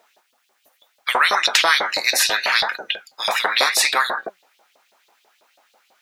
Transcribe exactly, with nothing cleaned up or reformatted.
Around the time the incident happened, author Nancy Garner